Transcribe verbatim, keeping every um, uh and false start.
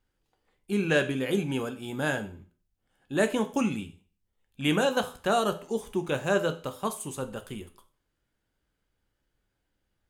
إلا بالعلم والإيمان. لكن قل لي، لماذا اختارت أختك هذا التخصص الدقيق؟